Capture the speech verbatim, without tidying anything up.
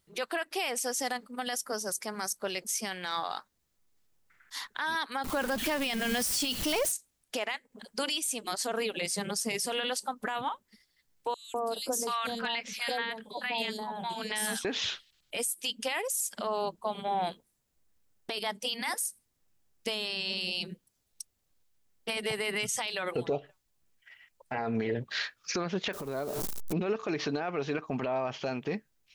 Yo creo que esas eran como las cosas que más coleccionaba. Ah, me acuerdo que habían unos chicles que eran durísimos, horribles. Yo no sé, solo los compraba por, Por por coleccionar, coleccionar. traían como Traían como unas unas stickers o como pegatinas de, de, de, de, de Sailor Moon. tatuajes. Ah, mira. Esto me has hecho acordar. No los coleccionaba, pero sí los compraba bastante.